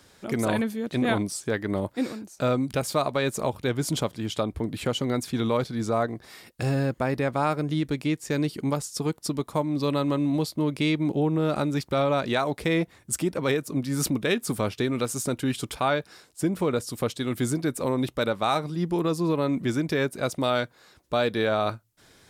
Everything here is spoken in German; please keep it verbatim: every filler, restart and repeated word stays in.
Genau, eine wird. in ja. uns, ja genau. In uns. Ähm, das war aber jetzt auch der wissenschaftliche Standpunkt. Ich höre schon ganz viele Leute, die sagen, äh, bei der wahren Liebe geht es ja nicht um was zurückzubekommen, sondern man muss nur geben, ohne Ansicht, bla bla. Ja, okay, es geht aber jetzt um dieses Modell zu verstehen und das ist natürlich total sinnvoll, das zu verstehen und wir sind jetzt auch noch nicht bei der wahren Liebe oder so, sondern wir sind ja jetzt erstmal bei der